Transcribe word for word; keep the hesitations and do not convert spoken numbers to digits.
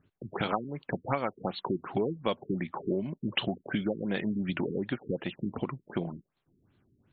Die Keramik-Paracas-Kultur war polychrom und trug Züge einer individuell gefertigten Produktion.